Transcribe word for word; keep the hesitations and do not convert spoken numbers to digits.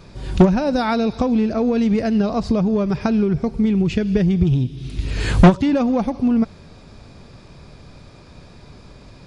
وهذا على القول الأول بأن الأصل هو محل الحكم المشبه به، وقيل هو حكم